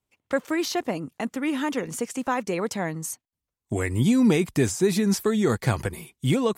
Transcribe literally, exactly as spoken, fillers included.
for free shipping and three sixty-five day returns. When you make decisions for your company, you look